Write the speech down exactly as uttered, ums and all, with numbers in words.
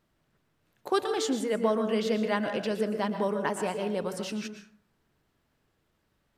کدومشون زیر بارون رژه میرن و اجازه میدن بارون از یقه لباسشون ش...